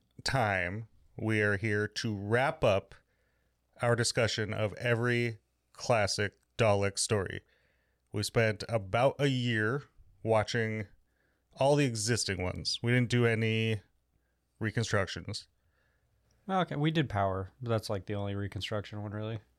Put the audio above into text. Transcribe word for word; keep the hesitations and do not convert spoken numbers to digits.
time, we are here to wrap up our discussion of every classic Dalek story. We spent about a year watching all the existing ones. We didn't do any reconstructions. Okay, we did Power, but that's like the only reconstruction one, really.